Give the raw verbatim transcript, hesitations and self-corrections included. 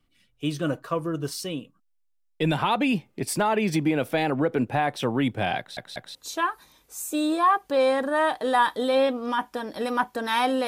He's going to cover the seam. In the hobby, it's not easy being a fan of ripping packs or repacks. Sia per la, le, matton, le mattonelle